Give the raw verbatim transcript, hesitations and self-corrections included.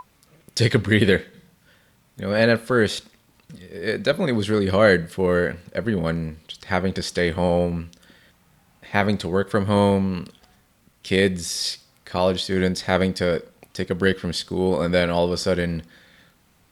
take a breather. You know, and at first, it definitely was really hard for everyone, just having to stay home, having to work from home, kids, college students having to take a break from school, and then all of a sudden